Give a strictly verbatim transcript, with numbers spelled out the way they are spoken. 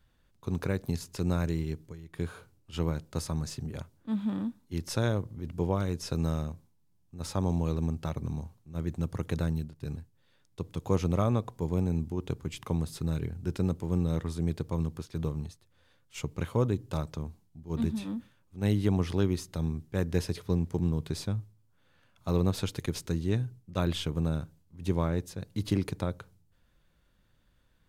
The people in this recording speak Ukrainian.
конкретні сценарії, по яких живе та сама сім'я. Угу. І це відбувається на, на самому елементарному, навіть на прокиданні дитини. Тобто кожен ранок повинен бути по чіткому сценарію. Дитина повинна розуміти певну послідовність, що приходить тато, будить, угу. в неї є можливість там п'ять-десять хвилин помнутися, але вона все ж таки встає, далі вона вдівається, і тільки так.